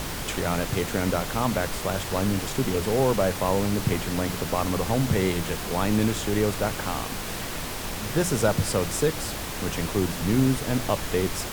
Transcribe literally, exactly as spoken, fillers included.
Patreon at patreon.com backslash Blind Ninja Studios, or by following the Patreon link at the bottom of the homepage at blind ninja studios dot com. This is episode six, which includes news and updates